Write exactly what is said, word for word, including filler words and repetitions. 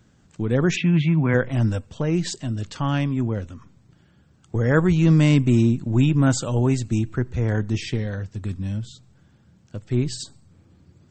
whatever shoes you wear and the place and the time you wear them. Wherever you may be, we must always be prepared to share the good news of peace.